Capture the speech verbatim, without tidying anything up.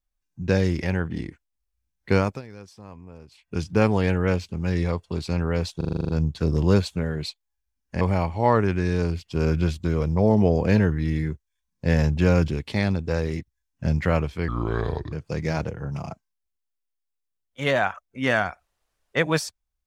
day interview. Cause I think that's something that's, that's definitely interesting to me. Hopefully it's interesting to the listeners, and how hard it is to just do a normal interview and judge a candidate and try to figure out if they got it or not. Yeah. Yeah. It was,